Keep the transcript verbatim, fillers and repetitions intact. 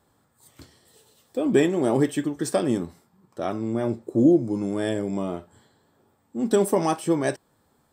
Também não é um retículo cristalino, tá? Não é um cubo, não é uma... não tem um formato geométrico.